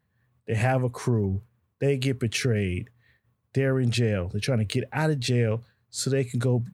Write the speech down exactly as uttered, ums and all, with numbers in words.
They have a crew. They get betrayed. They're in jail. They're trying to get out of jail so they can go